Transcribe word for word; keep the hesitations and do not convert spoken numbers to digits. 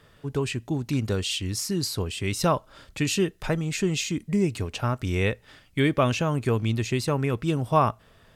都是固定的十四所学校，只是排名顺序略有差别。由于榜上有名的学校没有变化，